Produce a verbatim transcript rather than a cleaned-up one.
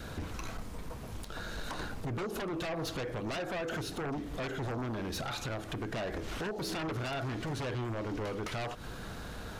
De beeldfototafel spreekt wordt live uitgezonden en is achteraf te bekijken. Openstaande vragen en toezeggingen worden door de tafel